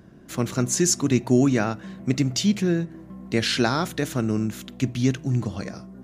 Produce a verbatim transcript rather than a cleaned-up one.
von Francisco de Goya mit dem Titel »Der Schlaf der Vernunft gebiert Ungeheuer«.